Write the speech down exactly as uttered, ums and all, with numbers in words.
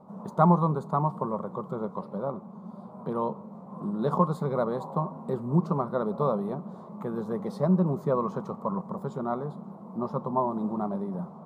Estamos donde estamos por los recortes de Cospedal, pero lejos de ser grave esto, es mucho más grave todavía que desde que se han denunciado los hechos por los profesionales no se ha tomado ninguna medida.